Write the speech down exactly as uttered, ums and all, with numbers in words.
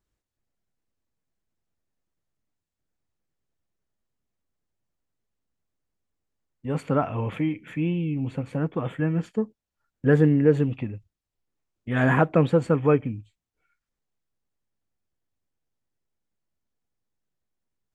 يا اسطى لا، هو في في مسلسلات وافلام يا اسطى لازم لازم كده. يعني حتى مسلسل فايكنجز.